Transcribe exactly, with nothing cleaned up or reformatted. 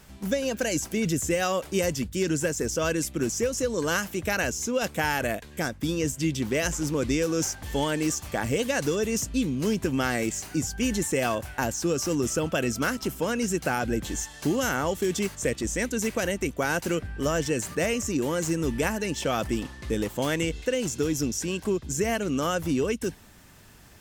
Venha para a Speedcell e adquira os acessórios para o seu celular ficar à sua cara. Capinhas de diversos modelos, fones, carregadores e muito mais. Speedcell, a sua solução para smartphones e tablets. Rua Alfield, setecentos e quarenta e quatro, lojas dez e onze no Garden Shopping. Telefone três dois um cinco, zero nove oito.